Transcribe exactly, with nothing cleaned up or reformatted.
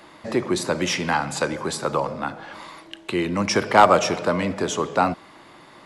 Questa vicinanza di questa donna, che non cercava certamente soltanto